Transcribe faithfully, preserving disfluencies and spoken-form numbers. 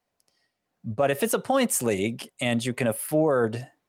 But if it's a points league and you can afford